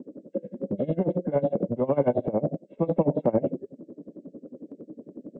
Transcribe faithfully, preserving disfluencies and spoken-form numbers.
dix-neuf place de Ralassa, soixante-cinq,